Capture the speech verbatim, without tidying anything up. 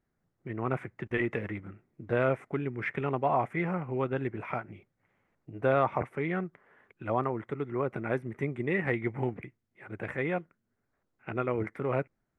من وانا في ابتدائي تقريبا، ده في كل مشكلة انا بقع فيها هو ده اللي بيلحقني. ده حرفيا لو انا قلت له دلوقتي انا عايز ميتين جنيه هيجيبهم لي، يعني تخيل. انا لو قلت له هات